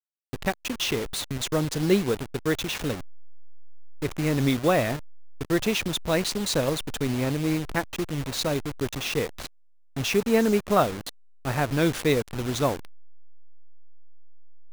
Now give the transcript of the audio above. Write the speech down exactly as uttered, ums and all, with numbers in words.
The captured ships must run to leeward of the British fleet. If the enemy were, the British must place themselves between the enemy and captured and disabled British ships, and should the enemy close, I have no fear for the result.